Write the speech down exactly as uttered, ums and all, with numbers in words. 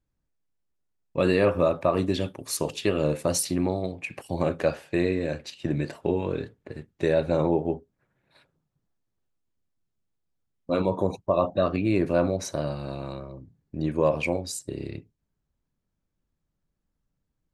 Ouais, d'ailleurs, à Paris, déjà, pour sortir euh, facilement, tu prends un café, un ticket de métro, et t'es t'es à vingt euros. Ouais, moi, quand je pars à Paris, et vraiment, ça, niveau argent, c'est